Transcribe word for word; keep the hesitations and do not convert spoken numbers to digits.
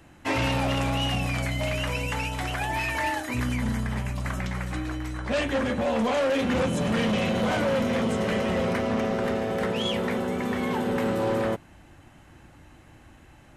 Thank you, people. Very good screaming. Very good screaming.